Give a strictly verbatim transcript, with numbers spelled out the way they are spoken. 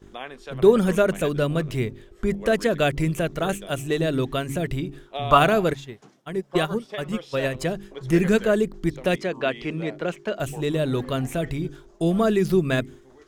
दोन हजार चौदा मध्ये पित्ताच्या गाठींचा त्रास असलेल्या लोकांसाठी बारा वर्षे आणि त्याहून अधिक वयाच्या दीर्घकालिक पित्ताच्या गाठींनी त्रस्त असलेल्या लोकांसाठी ओमालिझुमॅब